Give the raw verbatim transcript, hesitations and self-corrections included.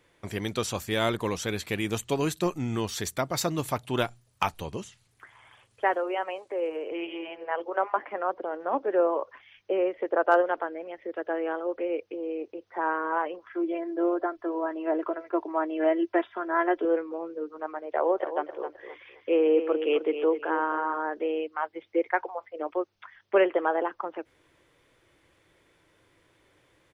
Distanciamiento social con los seres queridos, ¿todo esto nos está pasando factura a todos? Claro, obviamente, eh, en algunos más que en otros, ¿no? Pero eh, se trata de una pandemia, se trata de algo que eh, está influyendo tanto a nivel económico como a nivel personal a todo el mundo de una manera u otra, tanto eh, porque te toca de más de cerca como si no por, por el tema de las consecuencias.